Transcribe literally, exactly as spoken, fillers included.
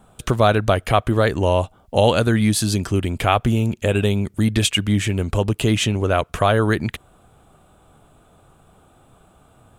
provided by copyright law. All other uses, including copying, editing, redistribution, and publication without prior written